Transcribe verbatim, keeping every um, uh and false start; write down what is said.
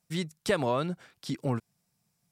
David Cameron, qui, on le